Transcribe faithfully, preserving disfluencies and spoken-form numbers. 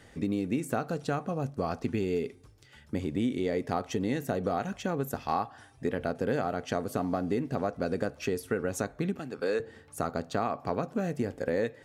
දිනේදී සාකච්ඡා පවත්වා තිබේ. මෙහිදී ඒ අයි තාක්ෂණය සයිබර් ආරක්ෂාව සහ දෙරට අතර ආරක්ෂාව සම්බන්ධයෙන් තවත් වැදගත් ක්ෂේත්‍ර රැසක් පිළිබඳව සාකච්ඡා පවත්වා ඇති අතර